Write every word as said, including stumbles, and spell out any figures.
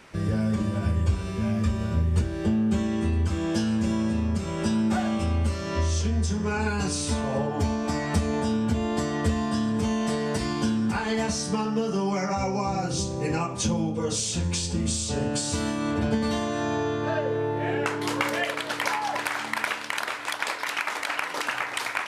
Into my soul, I asked my mother where I was in October sixty-six.